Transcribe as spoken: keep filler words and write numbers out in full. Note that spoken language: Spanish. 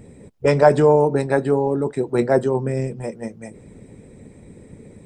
venga yo, venga yo, lo que, venga yo me, me, me, me